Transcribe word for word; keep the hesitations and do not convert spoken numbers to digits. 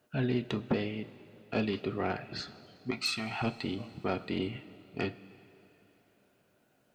Early to bed, early to rise makes you healthy, wealthy, and